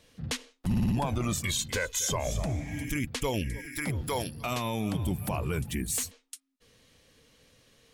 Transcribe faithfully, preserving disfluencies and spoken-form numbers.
Modulus Stetson, Triton, Triton, alto-falantes.